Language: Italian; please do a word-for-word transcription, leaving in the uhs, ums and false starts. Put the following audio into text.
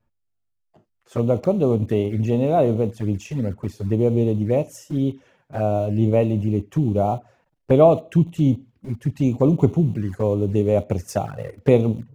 Sono d'accordo con te. In generale io penso che il cinema è questo, deve avere diversi eh, livelli di lettura, però tutti, tutti- qualunque pubblico lo deve apprezzare per